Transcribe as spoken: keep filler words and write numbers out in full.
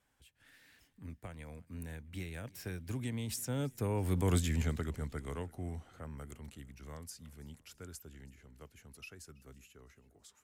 Panią Biejat. Drugie miejsce to wybory z dziewięćdziesiątego piątego roku, Hanna Gronkiewicz-Waltz i wynik czterysta dziewięćdziesiąt dwa tysiące sześćset dwadzieścia osiem głosów.